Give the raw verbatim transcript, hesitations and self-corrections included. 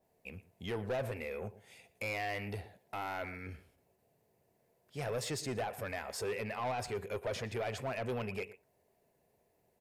your revenue, and um, yeah, let's just do that for now. So, and I'll ask you a question or two. I just want everyone to get